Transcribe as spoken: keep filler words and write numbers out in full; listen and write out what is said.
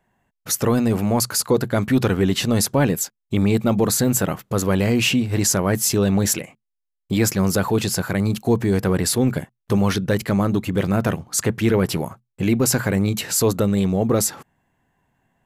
Встроенный в мозг Скотта компьютер величиной с палец имеет набор сенсоров, позволяющий рисовать силой мысли. Если он захочет сохранить копию этого рисунка, то может дать команду кибернатору скопировать его, либо сохранить созданный им образ